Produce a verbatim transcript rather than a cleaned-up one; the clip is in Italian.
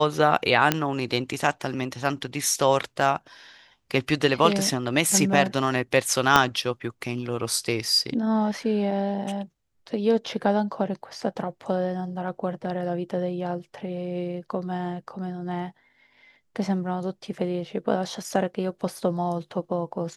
cosa e hanno un'identità talmente tanto distorta che il più delle Sì, volte, è secondo me, si vero. perdono nel personaggio più che in loro stessi. No, sì, è- cioè, io ci cado ancora in questa trappola dell'andare a guardare la vita degli altri come, come non è, che sembrano tutti felici. Poi lascia stare che io posto molto poco